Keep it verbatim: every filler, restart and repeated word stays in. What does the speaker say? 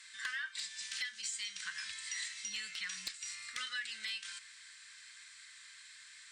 color can be same color. You can probably make